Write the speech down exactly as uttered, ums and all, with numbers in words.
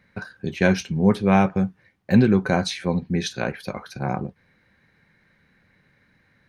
het juiste moordwapen en de locatie van het misdrijf te achterhalen.